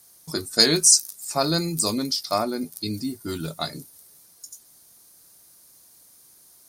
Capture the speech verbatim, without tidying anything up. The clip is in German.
Auch im Fels fallen Sonnenstrahlen in die Höhle ein.